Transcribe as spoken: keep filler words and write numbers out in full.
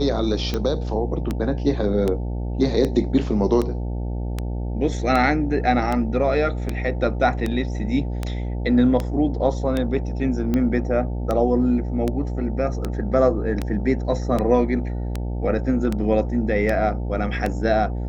على الشباب، فهو برضو البنات ليها ليها يد كبير في الموضوع ده. بص انا عند انا عند رايك في الحته بتاعت اللبس دي، ان المفروض اصلا البنت تنزل من بيتها، ده لو اللي موجود في البلد في البلد في البيت اصلا راجل، ولا تنزل ببلاطين ضيقه ولا محزقه